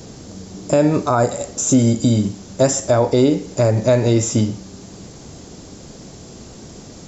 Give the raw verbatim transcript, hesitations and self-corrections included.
M I C E, S L A and N A C.